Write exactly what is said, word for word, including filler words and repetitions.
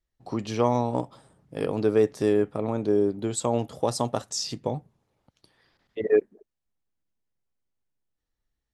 Beaucoup de gens, euh, on devait être euh, pas loin de deux cents ou trois cents participants. Et, euh,